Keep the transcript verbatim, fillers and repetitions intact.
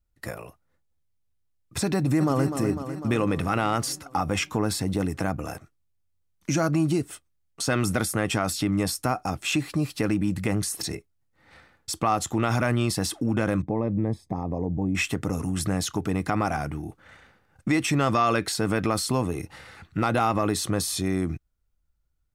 Před dvěma lety bylo mi dvanáct a ve škole se děly trable. Žádný div. Jsem z drsné části města a všichni chtěli být gangstři. Z plácku na hraní se s úderem poledne stávalo bojiště pro různé skupiny kamarádů. Většina válek se vedla slovy. Nadávali jsme si...